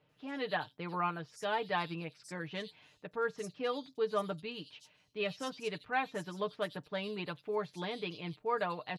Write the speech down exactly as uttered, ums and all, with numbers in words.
Canada. They were on a skydiving excursion. The person killed was on the beach. The Associated Press says it looks like the plane made a forced landing in Porto as